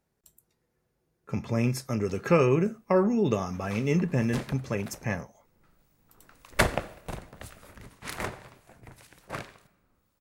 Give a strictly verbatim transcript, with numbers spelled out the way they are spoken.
Complaints under the Code are ruled on by an independent complaints panel.